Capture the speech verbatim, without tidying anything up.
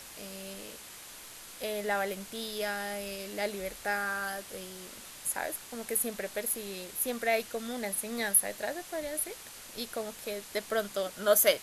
eh, eh, la valentía, eh, la libertad, eh, ¿sabes? Como que siempre persigue, siempre hay como una enseñanza detrás, se podría decir, y como que de pronto, no sé,